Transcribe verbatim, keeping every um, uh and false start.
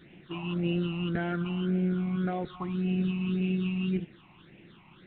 من نصير